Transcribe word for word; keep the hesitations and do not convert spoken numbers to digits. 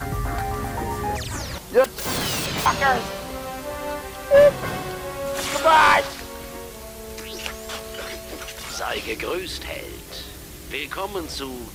You fuckers! Goodbye! Sei gegrüßt, Held. Willkommen zu